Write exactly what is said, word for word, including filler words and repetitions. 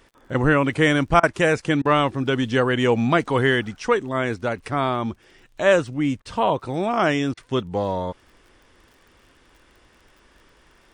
And we're here on the K and M Podcast. Ken Brown from W G R Radio. Michael here at Detroit Lions dot com as we talk Lions football.